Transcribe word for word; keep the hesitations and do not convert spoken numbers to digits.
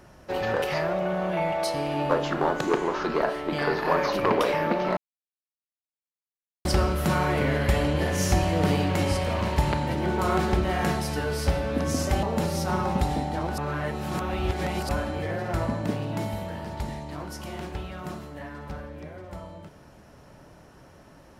But you won't be able to forget, because once you're away from the camera,